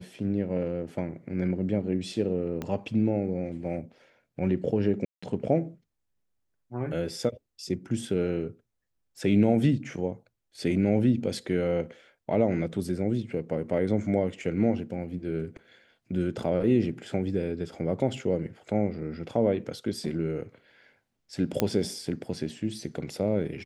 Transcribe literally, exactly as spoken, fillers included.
finir, heu, enfin, on aimerait bien réussir, heu, rapidement dans dans dans les projets qu'on entreprend. Ouais. Heu, ça, c'est plus, heu, c'est une envie, tu vois? C'est une envie parce que, heu, voilà, on a tous des envies, tu vois? Par par exemple, moi, actuellement, j'ai pas envie de de travailler, j'ai plus envie d'ê d'être en vacances, tu vois? Mais pourtant, je je travaille parce que c'est le c'est le process, c'est le processus, c'est comme ça et